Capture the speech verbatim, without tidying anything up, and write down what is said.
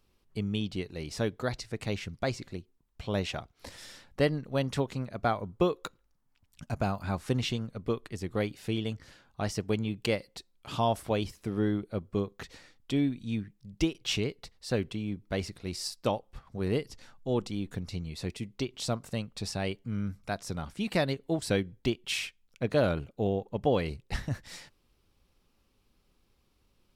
immediately. So gratification, basically pleasure. Then when talking about a book, about how finishing a book is a great feeling, I said when you get halfway through a book, do you ditch it? So do you basically stop with it, or do you continue? So to ditch something, to say, mm, that's enough. You can also ditch a girl or a boy.